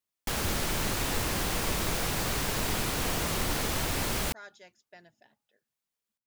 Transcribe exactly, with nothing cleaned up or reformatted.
Project's benefactor.